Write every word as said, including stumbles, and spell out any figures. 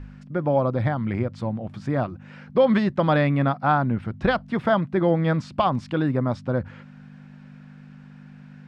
bevarade hemlighet som officiell. De vita marängerna är nu för trettiofemte gången spanska ligamästare.